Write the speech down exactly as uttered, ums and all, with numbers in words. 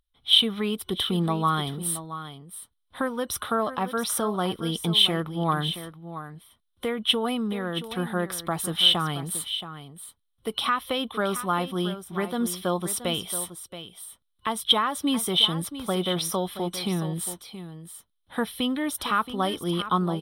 She reads between the lines. Her lips curl ever so lightly in shared warmth. Their joy mirrored through her expressive shines. The cafe grows lively, rhythms fill the space. As jazz musicians play their soulful tunes, her fingers tap lightly on the